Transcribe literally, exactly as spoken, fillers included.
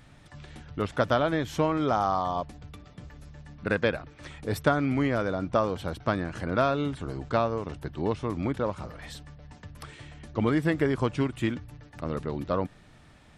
Los catalanes son la repera. Están muy adelantados a España en general, son educados, respetuosos, muy trabajadores. Como dicen que dijo Churchill, cuando le preguntaron